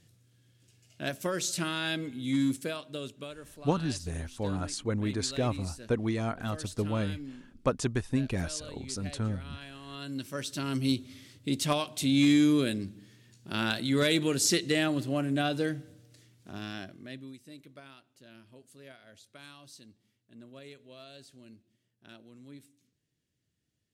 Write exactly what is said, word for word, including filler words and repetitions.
That first time you felt those butterflies. What is there for us when we discover that we are out of the way, but to bethink ourselves and turn? The first time he, he talked to you and uh, you were able to sit down with one another. Uh, maybe we think about uh, hopefully our, our spouse and, and the way it was when uh, when we